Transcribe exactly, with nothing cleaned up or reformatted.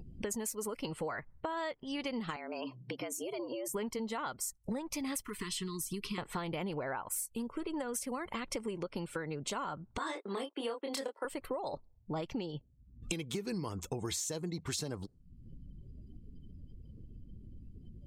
business was looking for. But you didn't hire me because you didn't use LinkedIn Jobs. LinkedIn has professionals you can't find anywhere else, including those who aren't actively looking for a new job, but might be open to the perfect role, like me. In a given month, over seventy percent of